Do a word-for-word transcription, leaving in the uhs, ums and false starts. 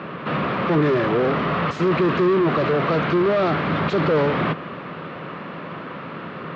骨芸を続けているのかどうかっていうのはちょっと